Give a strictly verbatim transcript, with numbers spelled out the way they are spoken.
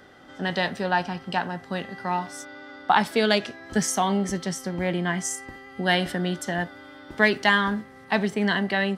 and I don't feel like I can get my point across. But I feel like the songs are just a really nice way for me to break down everything that I'm going